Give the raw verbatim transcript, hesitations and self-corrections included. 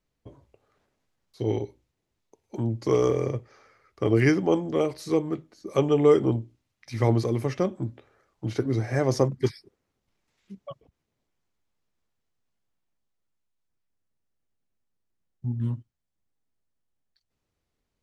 So, und äh, dann redet man danach zusammen mit anderen Leuten und die haben es alle verstanden. Und ich denke mir so, hä, was haben das? Mhm.